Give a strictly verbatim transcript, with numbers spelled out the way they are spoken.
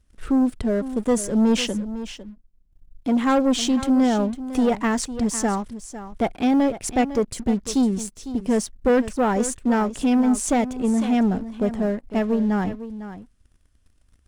proved her for this omission. And how was she to know, Thea asked herself, that Anna expected to be teased because Bert Rice now came and sat in the hammock with her every night?